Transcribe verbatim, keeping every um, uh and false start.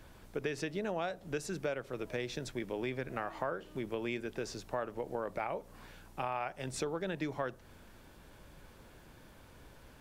But they said, you know what, this is better for the patients. We believe it in our heart. We believe that this is part of what we're about. Uh, and so we're going to do hard